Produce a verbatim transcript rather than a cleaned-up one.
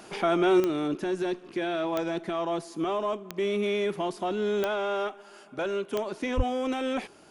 من تزكى وذكر اسم ربه فصلى بل تؤثرون الحياة